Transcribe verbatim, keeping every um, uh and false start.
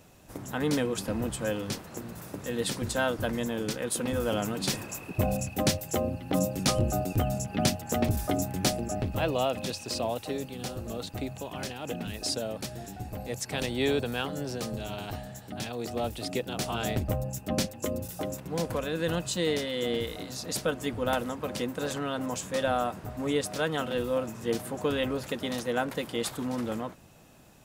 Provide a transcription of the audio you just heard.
A mí me gusta mucho el, el escuchar también el, el sonido de la noche. I love just the solitude, you know, most people aren't out at night, so it's kind of you, the mountains, and uh, I always love just getting up high. Bueno, correr de noche es, es particular, ¿no? Porque entras en una atmósfera muy extraña alrededor del foco de luz que tienes delante, que es tu mundo, ¿no?